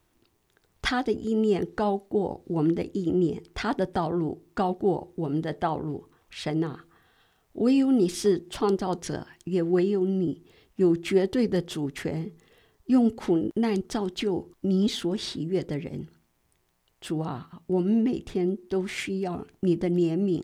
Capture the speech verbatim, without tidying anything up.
他的意念高过我们的意念，他的道路高过我们的道路。神啊，唯有你是创造者，也唯有你有绝对的主权，用苦难造就你所喜悦的人。主啊，我们每天都需要你的怜悯